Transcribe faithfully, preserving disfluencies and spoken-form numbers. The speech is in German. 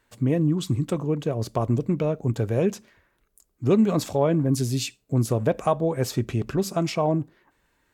mehr News und Hintergründe aus Baden-Württemberg und der Welt, würden wir uns freuen, wenn Sie sich unser Web-Abo S W P Plus anschauen.